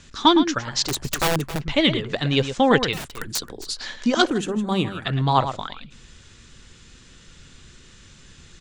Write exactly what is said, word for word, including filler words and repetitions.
Contrast is between the competitive and the authoritative principles. The others are minor and modifying.